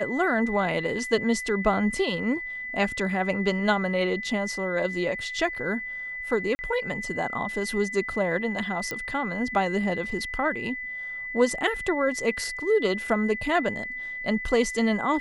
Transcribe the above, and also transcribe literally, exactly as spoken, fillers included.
learned why it is that Mister Bonteen, after having been nominated Chancellor of the Exchequer, for the appointment to that office was declared in the House of Commons by the head of his party, was afterwards excluded from the cabinet and placed in an office